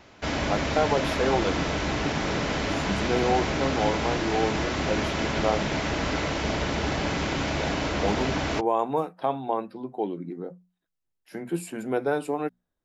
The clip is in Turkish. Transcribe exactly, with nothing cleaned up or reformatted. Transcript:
Hatta bak şey olabilir. Süzme yoğurtla normal yoğurdun karışımından, yani onun kıvamı tam mantılık olur gibi. Çünkü süzmeden sonra